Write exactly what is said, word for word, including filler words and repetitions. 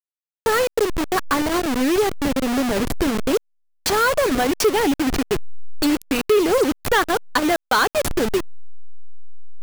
అలా న్యూయార్క్ నడుస్తూ ఉంటే చాలా మంచిగా అనిపించింది. ఈ సిటీలో ఉత్సాహం అలా బాగేస్తుంది.